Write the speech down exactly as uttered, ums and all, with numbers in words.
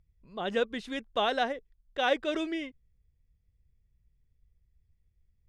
माझ्या पिशवीत पाल आहे. काय करू मी?